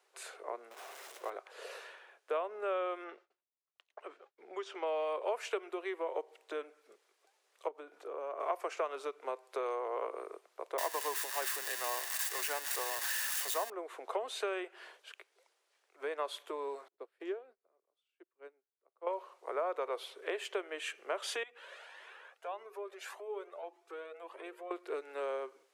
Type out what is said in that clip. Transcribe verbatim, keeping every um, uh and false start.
an voilà. Dann ähm, muss man aufstimmen darüber, ob den ob äh, abverstanden sind mit, äh, mit der Aberrufung von einer urgenten Versammlung vom Conseil. Wen hast du dafür? D'accord, voilà, das ist echt, mich merci. Dann wollte ich fragen, ob äh, noch ihr wollt ein äh,